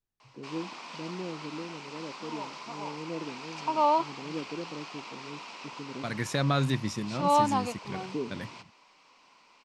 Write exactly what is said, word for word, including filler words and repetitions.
Entonces, vamos a hacerlo de manera aleatoria, no en orden, ¿no? Hago. De manera aleatoria para que podamos distinguir. Para que sea más difícil, ¿no? Sí, sí, sí, claro. Dale.